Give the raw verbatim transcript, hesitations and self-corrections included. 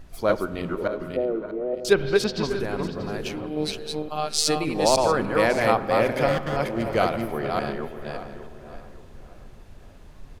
Flapper named her system of downs and I city law and bad cop, bad cop. We've got it for you.